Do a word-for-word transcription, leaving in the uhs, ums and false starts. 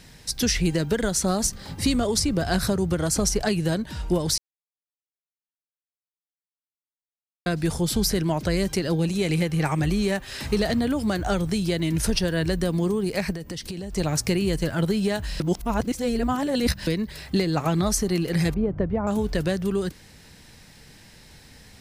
استشهد بالرصاص، فيما أصيب آخر بالرصاص أيضا وأصيب بخصوص المعطيات الأولية لهذه العملية، إلى أن لغما أرضيا انفجر لدى مرور إحدى التشكيلات العسكرية الأرضية بقاعة السيلم على الإخوان للعناصر الإرهابية. تبعه تبادل